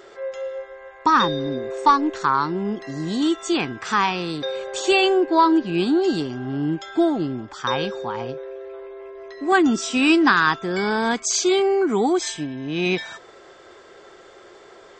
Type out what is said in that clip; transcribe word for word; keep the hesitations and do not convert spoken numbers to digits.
半亩方塘一鉴开，天光云影共徘徊。问渠哪得清如许？